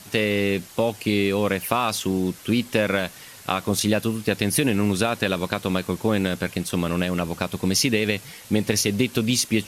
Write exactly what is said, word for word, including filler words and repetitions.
poche ore fa su Twitter ha consigliato tutti, attenzione, non usate l'avvocato Michael Cohen perché insomma non è un avvocato come si deve, mentre si è detto dispiaciuto